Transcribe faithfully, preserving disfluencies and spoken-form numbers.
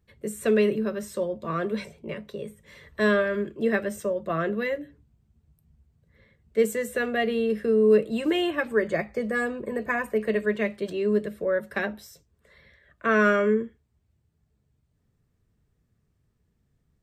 This is somebody that you have a soul bond with. Now kiss. Um, you have a soul bond with. This is somebody who you may have rejected them in the past. They could have rejected you with the Four of Cups. Um,